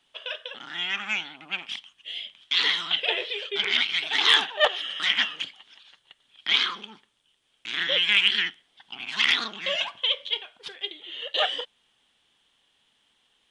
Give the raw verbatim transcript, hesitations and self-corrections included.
I can't breathe.